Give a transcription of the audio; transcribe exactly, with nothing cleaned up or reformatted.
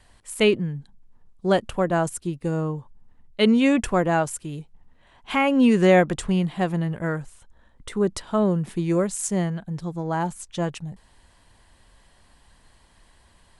Satan, let Twardowski go. And you, Twardowski, hang you there between heaven and earth, to atone for your sin until the last judgment.